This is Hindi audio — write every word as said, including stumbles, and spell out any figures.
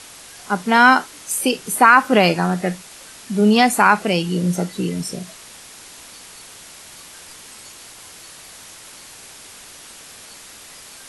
अपना साफ रहेगा, मतलब दुनिया साफ रहेगी उन सब चीज़ों से।